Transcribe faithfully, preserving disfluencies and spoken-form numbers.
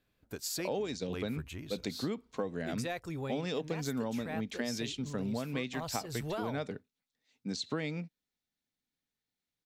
that Satan always open, for Jesus. But the group program exactly, Wayne, only opens enrollment when we transition from one major topic well. to another. In the spring,